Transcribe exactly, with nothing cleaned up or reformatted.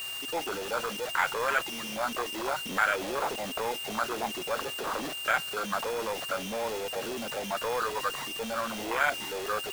que logró atender a toda la comunidad en dos días, maravilloso, contó con más de veinticuatro especialistas, dermatólogos, oftalmólogos, otorrino, traumatólogo, participando en una unidad y logró